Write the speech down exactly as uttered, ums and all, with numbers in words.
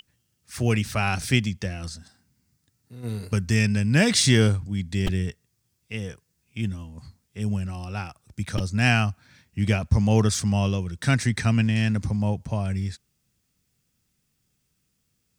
forty-five, fifty thousand. Mm. But then the next year we did it, it, you know, it went all out because now you got promoters from all over the country coming in to promote parties.